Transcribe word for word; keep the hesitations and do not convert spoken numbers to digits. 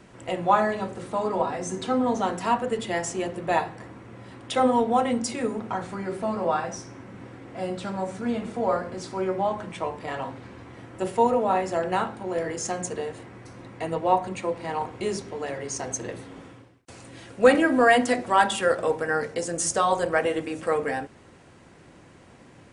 and wiring up the photo eyes. The terminal's on top of the chassis at the back. Terminal one and two are for your photo eyes, and terminal three and four is for your wall control panel. The photo eyes are not polarity sensitive, and the wall control panel is polarity sensitive. When your Marantec garage door opener is installed and ready to be programmed,